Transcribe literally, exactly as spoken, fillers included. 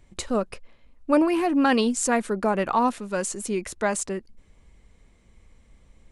took. When we had money, Cypher got it off of us, as he expressed it.